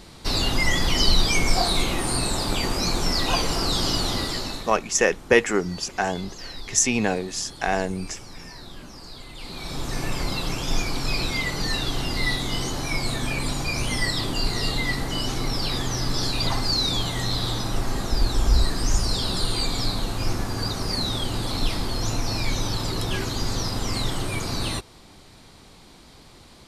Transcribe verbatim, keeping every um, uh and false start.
Like you said, bedrooms and casinos and